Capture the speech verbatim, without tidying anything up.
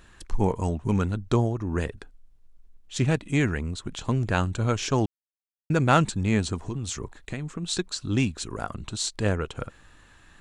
The poor old woman adored red. She had earrings which hung down to her shoulders, and the mountaineers of Hunsrück came from six leagues around to stare at her.